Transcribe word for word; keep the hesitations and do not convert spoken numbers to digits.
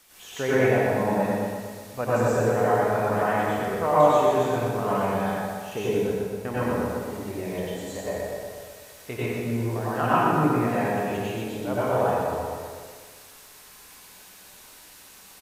straight at the moment, but instead of drawing straight across, you're just going to line that shape number to the edge instead. If you are not moving that edge, you use another line.